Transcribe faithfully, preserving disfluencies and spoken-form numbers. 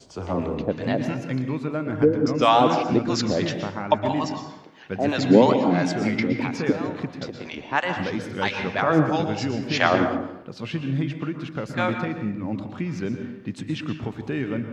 And as well as major Cassini had it, like Barrel, Sharon. Das verschiedene politisch Personalitäten und Entreprisen, die zu Ischgl profitieren.